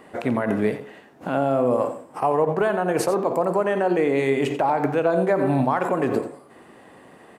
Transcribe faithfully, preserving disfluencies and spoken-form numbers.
ಹಾಕಿ ಮಾಡಿದ್ವಿ. ಅವರೊಬ್ಬರೇ ನನಗೆ ಸ್ವಲ್ಪ ಕೊನೆ ಕೊನೆಯಲ್ಲಿ ಇಷ್ಟ ಆಗದಿರಂಗೆ ಮಾಡಿಕೊಂಡಿದ್ದು.